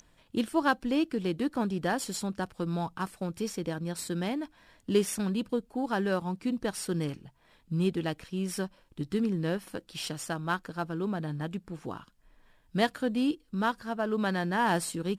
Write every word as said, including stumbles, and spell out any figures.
Il faut rappeler que les deux candidats se sont âprement affrontés ces dernières semaines, laissant libre cours à leur rancune personnelle, née de la crise de deux mille neuf qui chassa Marc Ravalomanana du pouvoir. Mercredi, Marc Ravalomanana a assuré